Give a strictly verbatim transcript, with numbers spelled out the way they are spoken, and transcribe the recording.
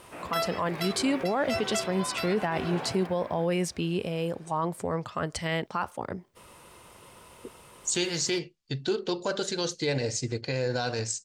content on YouTube, or if it just rings true that YouTube will always be a long-form content platform. Sí, sí, sí. ¿Y tú, tú cuántos hijos tienes y de qué edades?